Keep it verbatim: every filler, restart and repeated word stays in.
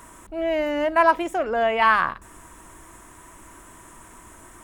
น่ารักที่สุดเลยอ่ะ